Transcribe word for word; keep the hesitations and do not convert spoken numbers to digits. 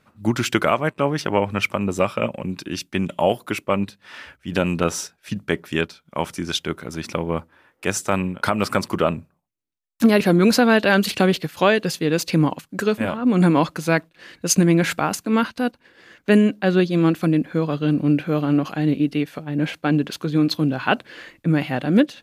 gutes Stück Arbeit, glaube ich, aber auch eine spannende Sache. Und ich bin auch gespannt, wie dann das Feedback wird auf dieses Stück. Also ich glaube, gestern kam das ganz gut an. Ja, die Vermögensverwalter haben sich, glaube ich, gefreut, dass wir das Thema aufgegriffen ja. haben und haben auch gesagt, dass es eine Menge Spaß gemacht hat. Wenn also jemand von den Hörerinnen und Hörern noch eine Idee für eine spannende Diskussionsrunde hat, immer her damit.